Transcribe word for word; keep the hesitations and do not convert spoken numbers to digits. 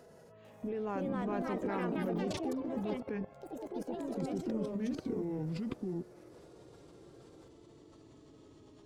Влила двадцять грам водички, двадцять пять. Смесь в жидкую